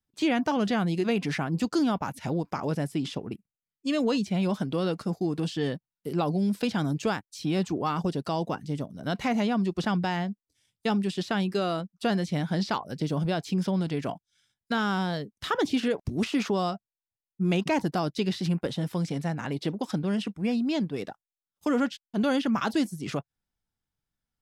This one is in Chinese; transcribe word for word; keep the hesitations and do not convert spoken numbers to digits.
既然到了这样的一个位置上，你就更要把财务把握在自己手里。因为我以前有很多的客户都是老公非常能赚，企业主啊或者高管这种的，那太太要么就不上班，要么就是上一个赚的钱很少的这种比较轻松的这种。那他们其实不是说没 get 到这个事情本身风险在哪里，只不过很多人是不愿意面对的，或者说很多人是麻醉自己说